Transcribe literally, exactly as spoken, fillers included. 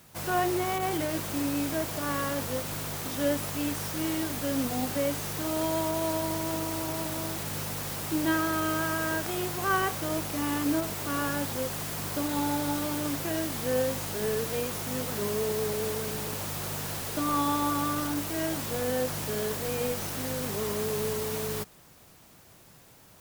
connais le pilotage, je suis sûr de mon vaisseau. N'arrivera aucun naufrage tant que je serai sur l'eau, tant que je serai sur l'eau.